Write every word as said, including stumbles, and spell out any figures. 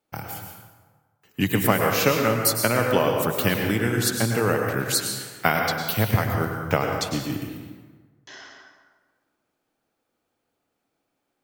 You can find our show notes and our blog for camp leaders and directors at camp hacker dot t v.